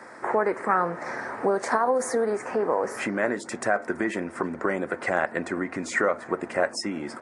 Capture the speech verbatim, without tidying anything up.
Ported from will travel through these cables. She managed to tap the vision from the brain of a cat and to reconstruct what the cat sees.